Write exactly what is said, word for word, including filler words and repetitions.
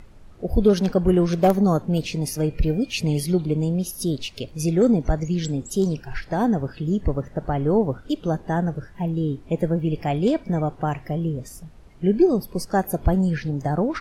У художника были уже давно отмечены свои привычные излюбленные местечки – зеленые подвижные тени каштановых, липовых, тополевых и платановых аллей этого великолепного парка леса. Любил он спускаться по нижним дорожкам